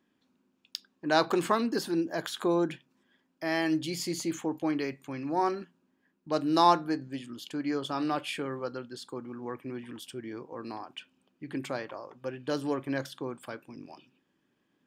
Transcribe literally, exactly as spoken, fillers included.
And I've confirmed this with Xcode and G C C four point eight point one, but not with Visual Studio. So I'm not sure whether this code will work in Visual Studio or not. You can try it out, but it does work in Xcode five point one.